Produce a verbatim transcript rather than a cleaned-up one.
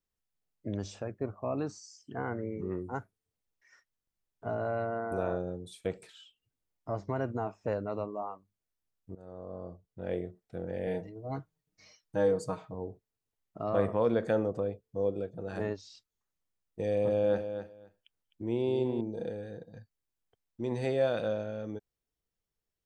مش فاكر خالص يعني. مم. ها. آه لا مش فاكر. عثمان بن عفان رضي الله عنه. اه ايوه تمام. ايوه. ايوه صح هو. طيب اه. هقول لك انا طيب هقول لك انا حاجة. ماشي. آه آه مين مين؟ آه مين هي آه